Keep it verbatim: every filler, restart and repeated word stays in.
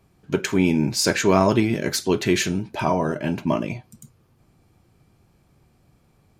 between sexuality, exploitation, power, and money.